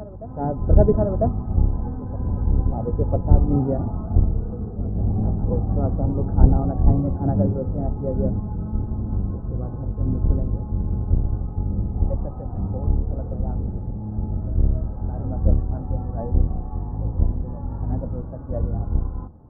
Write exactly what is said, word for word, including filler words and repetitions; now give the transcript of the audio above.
प्रसाद दिखा दो बेटा। हाँ देखिए प्रसाद मिल गया है। थोड़ा सा हम लोग खाना वाना खाएंगे, खाना का भी यहाँ किया गया। उसके बाद घर से हम लोग चलेंगे। देख सकते हैं बहुत अच्छा लगता है यहाँ सारी मत्स्य स्थान पे खाना का व्यवस्था किया गया यहाँ पर।